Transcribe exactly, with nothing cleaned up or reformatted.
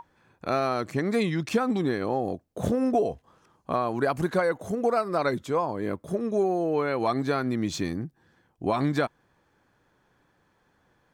아, 굉장히 유쾌한 분이에요. 콩고. 아, 우리 아프리카의 콩고라는 나라 있죠. 예, 콩고의 왕자님이신 왕자.